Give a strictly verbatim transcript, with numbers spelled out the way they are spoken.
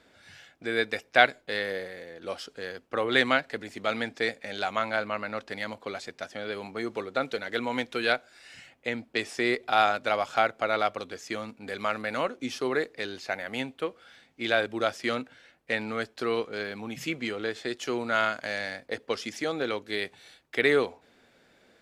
de detectar eh, los eh, problemas que principalmente en la manga del Mar Menor teníamos con las estaciones de bombeo y por lo tanto en aquel momento ya empecé a trabajar para la protección del Mar Menor y sobre el saneamiento y la depuración en nuestro eh, municipio. Les he hecho una eh, exposición de lo que creo